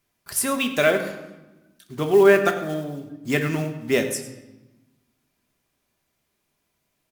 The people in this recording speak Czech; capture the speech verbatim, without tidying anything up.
Akciový trh dovoluje takovou jednu věc.